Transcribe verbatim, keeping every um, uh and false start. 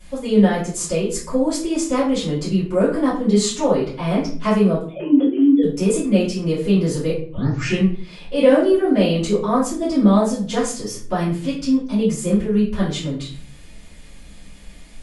of the United States caused the establishment to be broken up and destroyed, and, having obtained the means of designating the offenders of corruption, it only remained to answer the demands of justice by inflicting an exemplary punishment.